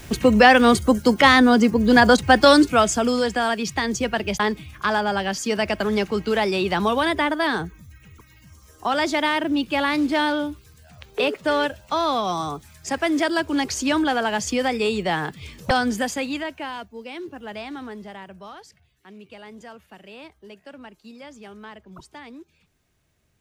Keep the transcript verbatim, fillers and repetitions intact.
us puc veure, no us puc tocar, no els hi puc donar dos petons, però els saludo des de la distància perquè estan a la delegació de Catalunya Cultura a Lleida. Molt bona tarda. Hola, Gerard, Miquel Àngel, Héctor... Oh, s'ha penjat la connexió amb la delegació de Lleida. Doncs de seguida que puguem parlarem amb en Gerard Bosch, en Miquel Àngel Ferrer, l'Héctor Marquilles i el Marc Mustany,